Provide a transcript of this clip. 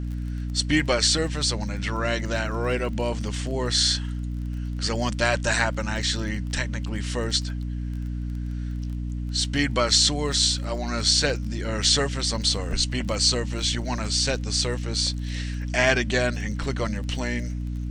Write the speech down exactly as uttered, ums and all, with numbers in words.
Speed by surface, I want to drag that right above the force, because I want that to happen actually technically first. Speed by source, I want to set the, or surface, I'm sorry, speed by surface, you want to set the surface, add again, and click on your plane.